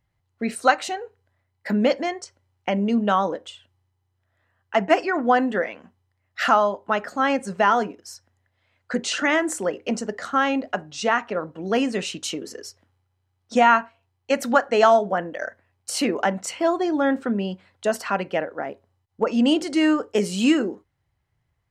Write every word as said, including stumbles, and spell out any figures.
reflection, commitment, and new knowledge. I bet you're wondering how my client's values could translate into the kind of jacket or blazer she chooses. Yeah, it's what they all wonder, too, until they learn from me just how to get it right. What you need to do is you